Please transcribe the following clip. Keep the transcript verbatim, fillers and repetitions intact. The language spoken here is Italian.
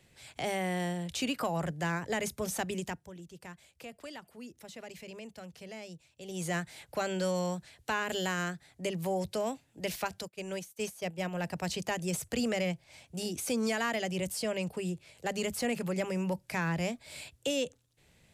eh, ci ricorda la responsabilità politica, che è quella a cui faceva riferimento anche lei, Elisa, quando parla del voto, del fatto che noi stessi abbiamo la capacità di esprimere, di segnalare la direzione in cui la direzione che vogliamo imboccare, e